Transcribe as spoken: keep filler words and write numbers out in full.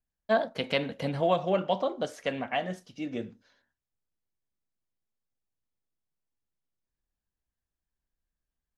ك- كان كان هو هو البطل، بس كان معاه ناس كتير جدا.